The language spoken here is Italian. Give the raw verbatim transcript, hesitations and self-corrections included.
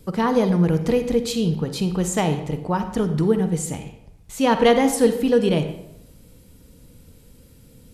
Vocali al numero tre tre cinque cinque sei tre quattro due nove sei. Si apre adesso il filo diretto.